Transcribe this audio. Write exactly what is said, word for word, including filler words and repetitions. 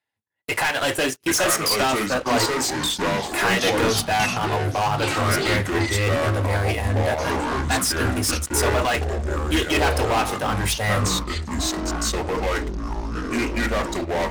it kind of, like, there's, he says some stuff that, like, kind of goes back on a lot of things the character did at the very end, and that's the he says, so, but, like, you, you'd have to watch it to understand. So, but, like, you'd have to watch